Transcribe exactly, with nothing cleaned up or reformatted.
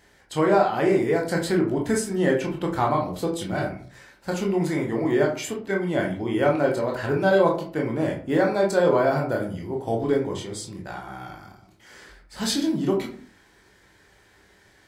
저야 아예 예약 자체를 못했으니 애초부터 가망 없었지만 사촌동생의 경우 예약 취소 때문이 아니고 예약 날짜와 다른 날에 왔기 때문에 예약 날짜에 와야 한다는 이유로 거부된 것이었습니다. 사실은 이렇게